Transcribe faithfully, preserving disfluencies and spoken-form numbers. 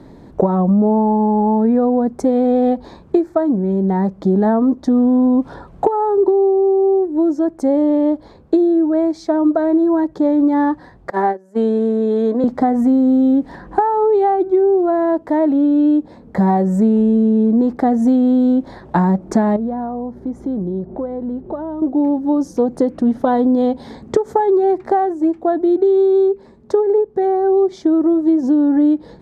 Kwa moyo wote ifanywe na kila mtu, kwa nguvu zote iwe shambani wa Kenya. Kazi ni kazi, hauyajua kali. Kazi ni kazi, hata ya ofisi ni kweli. Kwa nguvu zote tuifanye, tufanye kazi kwa bidii, tulipe ushuru vizuri.